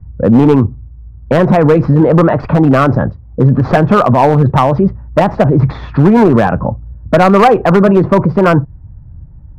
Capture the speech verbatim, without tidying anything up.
meaning anti-racism, Ibram X. Kendi nonsense, is at the center of all of his policies. That stuff is extremely radical. But on the right, everybody is focused in on